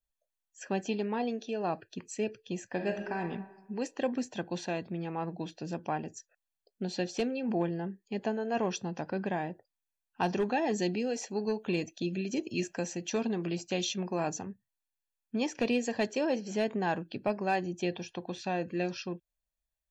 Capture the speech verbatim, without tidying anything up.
Схватили маленькие лапки, цепкие, с коготками. Быстро-быстро кусает меня мангуста за палец. Но совсем не больно, это она нарочно так играет. А другая забилась в угол клетки и глядит искоса черным блестящим глазом. Мне скорее захотелось взять на руки, погладить эту, что кусает для шутки.